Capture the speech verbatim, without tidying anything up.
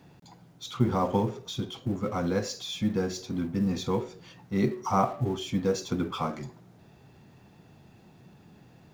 Struharov se trouve à à l'est-sud-est de Benešov et à au sud-est de Prague.